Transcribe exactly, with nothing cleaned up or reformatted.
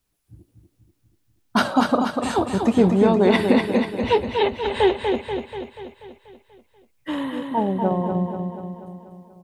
어떻게 미역을. 어, 맞아.